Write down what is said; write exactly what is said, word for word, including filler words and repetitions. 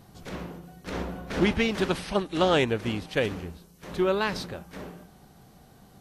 We've been to the front line of these changes, to Alaska.